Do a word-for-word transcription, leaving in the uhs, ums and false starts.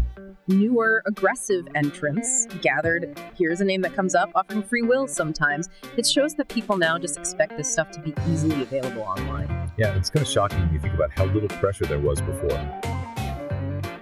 newer, aggressive entrants gathered. Here's a name that comes up, offering free will sometimes. It shows that people now just expect this stuff to be easily available online. Yeah, it's kind of shocking when you think about how little pressure there was before.